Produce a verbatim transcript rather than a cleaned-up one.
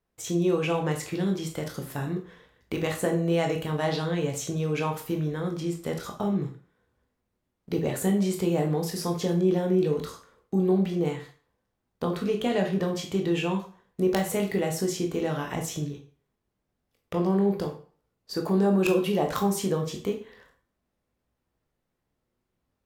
assignées au genre masculin disent être femmes. Des personnes nées avec un vagin et assignées au genre féminin disent être hommes. Des personnes disent également se sentir ni l'un ni l'autre, ou non-binaires. Dans tous les cas, leur identité de genre n'est pas celle que la société leur a assignée. Pendant longtemps, ce qu'on nomme aujourd'hui la transidentité